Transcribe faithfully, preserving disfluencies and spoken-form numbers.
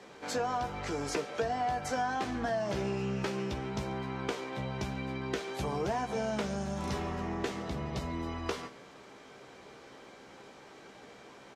Cause a better made forever.